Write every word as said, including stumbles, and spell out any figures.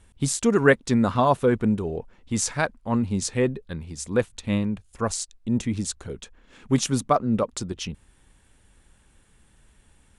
He stood erect in the half-open door, his hat on his head and his left hand thrust into his coat, which was buttoned up to the chin.